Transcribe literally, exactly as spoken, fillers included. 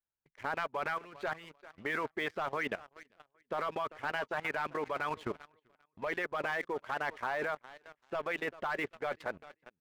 खाना बनाउनु चाहिँ मेरो पेशा होइन, तर म खाना चाहिँ राम्रो बनाउँछु। मैले बनाएको खाना खाएर सबैले तारिफ गर्छन्।